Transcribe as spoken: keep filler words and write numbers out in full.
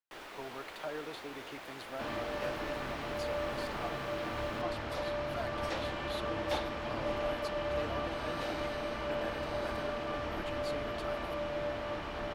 who work tirelessly to keep things running at every moment of the stop. Hospitals, factories, schools, power plants, they all get their money, no matter the weather, emergency, or time.